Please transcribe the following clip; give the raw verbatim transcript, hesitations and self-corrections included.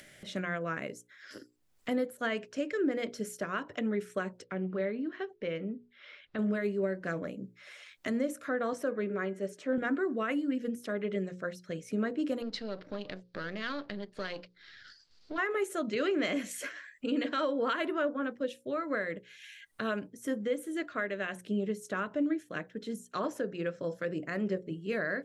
in our lives. And it's like, take a minute to stop and reflect on where you have been and where you are going. And this card also reminds us to remember why you even started in the first place. You might be getting to a point of burnout and it's like, why am I still doing this? You know, why do I want to push forward? Um, so this is a card of asking you to stop and reflect, which is also beautiful for the end of the year.